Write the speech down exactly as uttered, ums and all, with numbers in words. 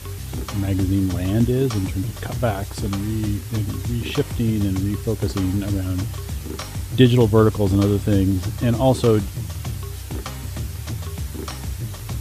magazine land is in terms of cutbacks and, re, and reshifting and refocusing around digital verticals and other things, and also